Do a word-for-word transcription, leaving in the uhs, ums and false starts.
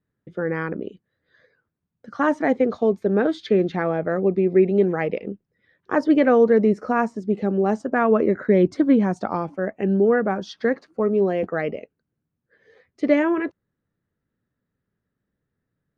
for anatomy. The class that I think holds the most change, however, would be reading and writing. As we get older, these classes become less about what your creativity has to offer and more about strict formulaic writing. Today I want to